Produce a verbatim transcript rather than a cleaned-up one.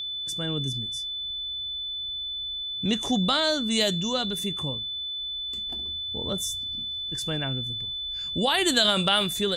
Explain what this means. Mikubal v'yadua b'fi kol. Well, let's explain out of the book. Why did the Rambam feel